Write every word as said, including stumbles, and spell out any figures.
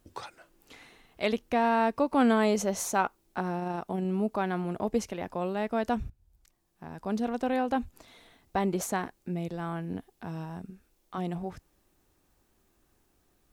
mukana? Elikkä kokonaisessa äh, on mukana mun opiskelijakollegoita äh, konservatoriolta. Bändissä meillä on äh, Aino Huht